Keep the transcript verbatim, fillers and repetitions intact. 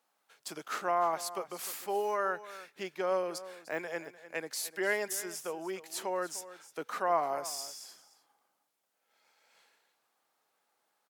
to the cross, but before he goes and, and, and experiences the week towards the cross,